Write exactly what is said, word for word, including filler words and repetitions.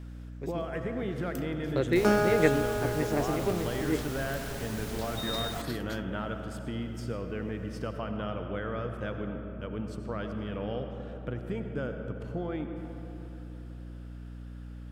Well, I think when you talk name, image, berarti ini agen administrasinya pun layers to that, and there's a lot of bureaucracy, and I'm not up to speed, so there may be stuff I'm not aware of. That wouldn't that wouldn't surprise me at all. But I think that the point